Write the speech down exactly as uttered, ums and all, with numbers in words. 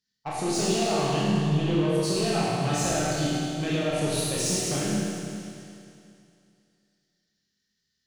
A força geral, né? Não melhorou a força geral. Mas será que melhora a força específica, né?